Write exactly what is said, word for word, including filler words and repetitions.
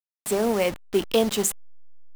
deal with the interest